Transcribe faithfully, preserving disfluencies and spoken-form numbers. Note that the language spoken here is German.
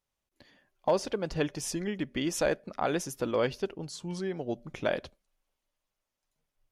Außerdem enthält die Single die B-Seiten "Alles ist erleuchtet" und "Susi im roten Kleid".